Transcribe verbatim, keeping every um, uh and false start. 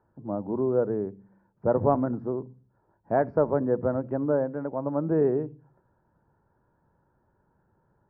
మా గురువు గారి పెర్ఫార్మెన్సు హ్యాట్స్ ఆఫ్ అని చెప్పాను. కింద ఏంటంటే కొంతమంది